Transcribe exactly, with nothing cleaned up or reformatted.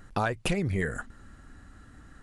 I came here.